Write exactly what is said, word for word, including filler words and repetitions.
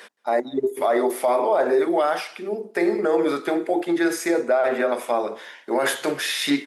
Aí, eu- aí eu falo, olha, eu acho que não tenho não, mas eu tenho um pouquinho de ansiedade. E ela fala, eu acho tão chique